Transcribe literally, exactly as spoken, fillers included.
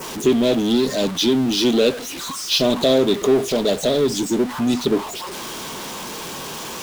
était marié à Jim Gillette, chanteur et cofondateur du groupe Nitro.